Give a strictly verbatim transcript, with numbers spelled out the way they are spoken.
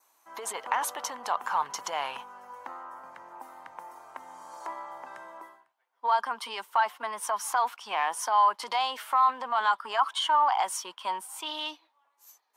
Visit asperton dot com today. Welcome to your five minutes of self-care. So today from the Monaco Yacht Show, as you can see,